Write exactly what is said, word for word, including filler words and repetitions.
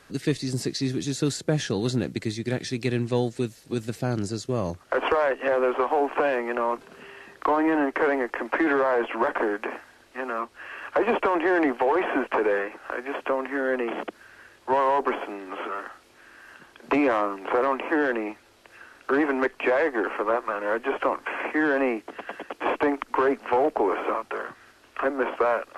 the fifties and sixties, which is so special, wasn't it? Because you could actually get involved with, with the fans as well. That's right, yeah, there's a whole thing, you know, going in and cutting a computerized record, you know. I just don't hear any voices today. I just don't hear any Roy Orbisons or Dion's. I don't hear any, or even Mick Jagger for that matter. I just don't hear any distinct great vocalists out there. I miss that.